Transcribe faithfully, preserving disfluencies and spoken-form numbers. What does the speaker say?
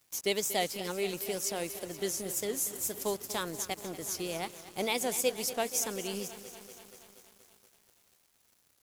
It's devastating. I really feel sorry for the businesses. It's the fourth time it's happened this year. And as I said, we spoke to somebody who's